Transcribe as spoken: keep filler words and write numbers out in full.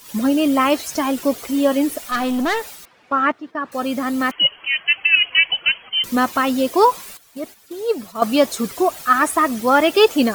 मैले लाइफस्टाइलको क्लियरेन्स आइलमा पार्टीका परिधानमा मा पाइएको यति भव्य छुटको आशा गरेकै थिइन।